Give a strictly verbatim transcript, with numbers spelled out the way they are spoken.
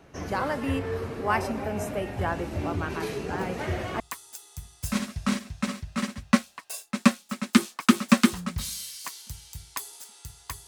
Jollibee, Washington State Jollibee po mga kapitbahay.